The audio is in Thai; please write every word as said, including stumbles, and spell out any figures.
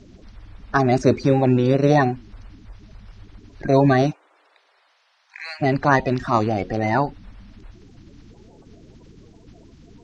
อ่านหนังสือพิมพ์วันนี้เรื่องรู้ไหมเรื่องนั้นกลายเป็นข่าวใหญ่ไปแล้ว